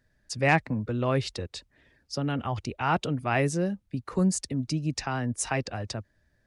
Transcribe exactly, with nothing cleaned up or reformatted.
Werken beleuchtet, sondern auch die Art und Weise, wie Kunst im digitalen Zeitalter